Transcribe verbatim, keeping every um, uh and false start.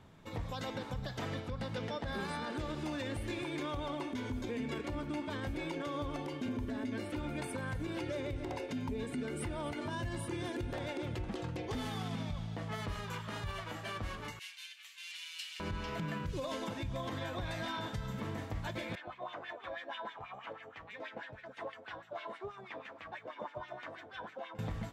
Para dejarte a cuestiones de poder. Solo tu destino, que marcó tu camino. La canción que saliste es canción para siempre. Como dijo mi abuela, aquí